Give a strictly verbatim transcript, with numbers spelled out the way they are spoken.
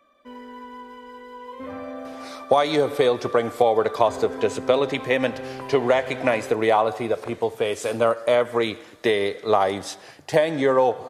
Why you have failed to bring forward a cost of disability payment to recognise the reality that people face in their everyday lives. ten euro